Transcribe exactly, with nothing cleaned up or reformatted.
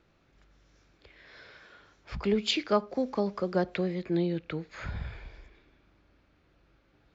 включи как куколка готовит на ютуб